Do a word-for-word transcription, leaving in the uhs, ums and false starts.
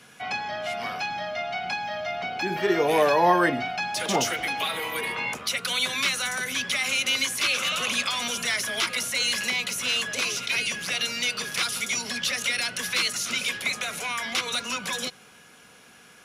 This video hard already. Come on. Check on your mans, I heard he got hit in his head, but he almost died, so I can say his name cause he ain't dead. How you let a nigga vouch for you who just got out the fence, sneaking pics back for I'm roll like Lil Bro.